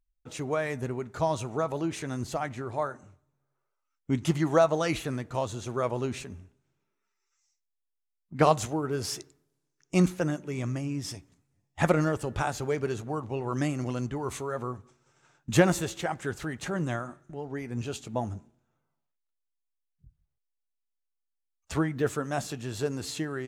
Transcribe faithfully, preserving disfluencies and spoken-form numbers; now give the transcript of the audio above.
such a way that it would cause a revolution inside your heart. It would give you revelation that causes a revolution. God's word is infinitely amazing. Heaven and earth will pass away, but his word will remain, will endure forever. Genesis chapter three, turn there. We'll read in just a moment. Three different messages in the series